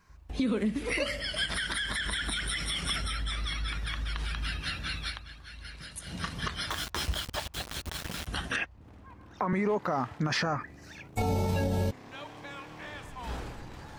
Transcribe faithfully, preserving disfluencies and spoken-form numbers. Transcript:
有人。अमीरों का नशा।